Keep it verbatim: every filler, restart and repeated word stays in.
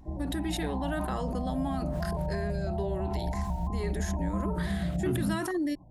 kötü bir şey olarak algılamak e, doğru değil diye düşünüyorum. Çünkü zaten